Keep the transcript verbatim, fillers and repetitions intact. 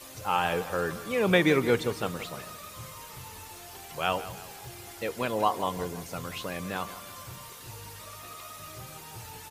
I heard, you know, maybe it'll go till SummerSlam. Well, it went a lot longer than SummerSlam. Now,